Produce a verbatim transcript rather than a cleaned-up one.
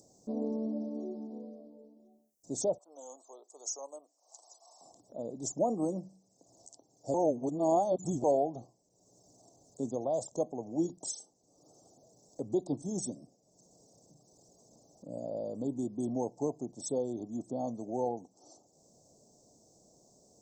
This afternoon for, for the sermon, uh, just wondering, how wouldn't I be told in the last couple of weeks a bit confusing? Uh, maybe it'd be more appropriate to say, have you found the world